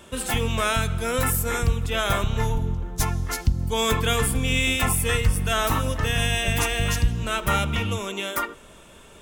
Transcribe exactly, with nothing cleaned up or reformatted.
De uma canção de amor contra os mísseis da moderna Babilônia.